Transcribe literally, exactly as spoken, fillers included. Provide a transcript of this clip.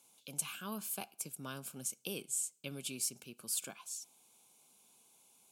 into how effective mindfulness is in reducing people's stress.